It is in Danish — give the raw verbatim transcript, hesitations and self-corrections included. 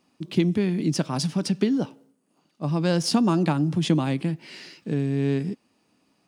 en kæmpe interesse for at tage billeder, og har været så mange gange på Jamaica. Øh,